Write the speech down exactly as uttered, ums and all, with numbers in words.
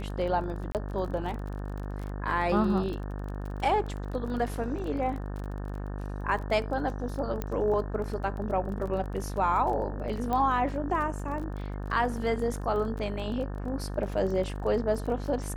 estudei lá minha vida toda, né? Aí, uhum. é, tipo, todo mundo é família. Até quando a pessoa, o outro professor tá com algum problema pessoal, eles vão lá ajudar, sabe? Às vezes a escola não tem nem recurso pra fazer as coisas, mas os professores